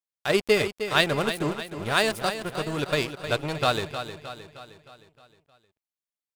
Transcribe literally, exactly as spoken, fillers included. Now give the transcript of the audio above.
అయితే ఆయన మనసు న్యాయశాస్త్ర చదువులపై లగ్నం కాలేదు.